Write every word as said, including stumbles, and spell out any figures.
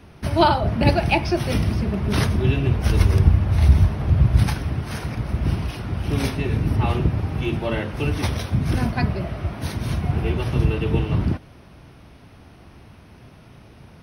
wow দেখো একসাথে কিছু করতে বুঝলেন না শুনতে সাউন্ড কি পরে অ্যাড করেছি না থাকবে এই কথাগুলো যে বললাম